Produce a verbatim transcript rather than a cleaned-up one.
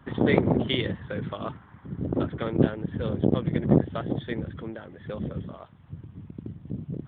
this thing here so far, that's gone down this hill, it's probably going to be the fastest thing that's come down this hill so far.